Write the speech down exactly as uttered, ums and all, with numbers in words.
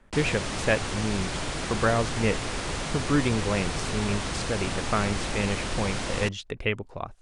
Bishop sat mused, her brows knit, her brooding glance seeming to study the fine Spanish point that edged the tablecloth.